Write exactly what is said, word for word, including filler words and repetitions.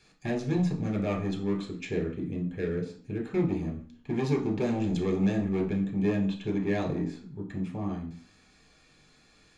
As Vincent went about his works of charity in Paris, it occurred to him to visit the dungeons where the men who had been condemned to the galleys were confined.